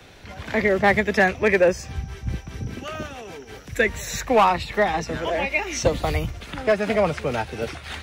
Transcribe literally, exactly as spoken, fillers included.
Okay, we're back at the tent. Look at this. Whoa! It's like squashed grass over there. Oh my gosh. So funny. Guys, I think I want to swim after this.